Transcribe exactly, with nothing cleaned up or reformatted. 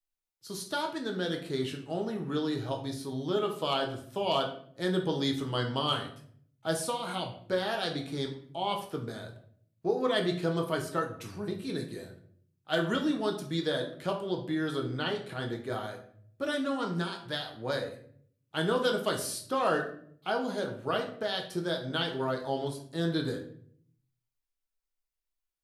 So stopping the medication only really helped me solidify the thought and the belief in my mind. I saw how bad I became off the med. What would I become if I start drinking again? I really want to be that couple of beers a night kind of guy, but I know I'm not that way. I know that if I start, I will head right back to that night where I almost ended it.